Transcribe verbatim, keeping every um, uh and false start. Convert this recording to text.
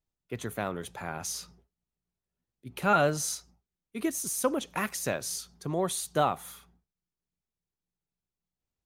get your founder's pass because you get so much access to more stuff.